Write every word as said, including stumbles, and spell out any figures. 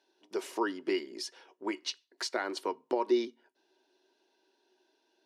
the three B's, which stands for body,